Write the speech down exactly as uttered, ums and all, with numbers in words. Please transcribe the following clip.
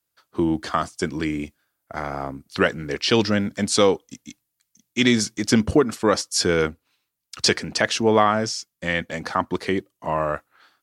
who constantly um, threaten their children. And so it is, it's important for us to, to contextualize and, and complicate our,